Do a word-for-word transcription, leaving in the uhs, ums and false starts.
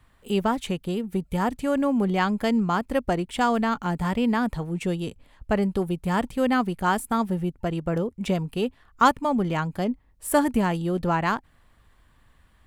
એવા છે કે વિદ્યાર્થીઓનું મૂલ્યાંકન માત્ર પરીક્ષાઓના આધારે ના થવું જોઈએ, પરંતુ વિદ્યાર્થીઓના વિકાસના વિવિધ પરિબળો જેમ કે આત્મમૂલ્યાંકન, સહધ્યાયીઓ દ્વારા